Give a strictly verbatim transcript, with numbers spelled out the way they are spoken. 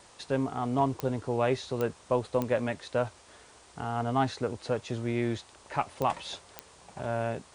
system and non-clinical waste so that both don't get mixed up. And a nice little touch is we used cat flaps uh,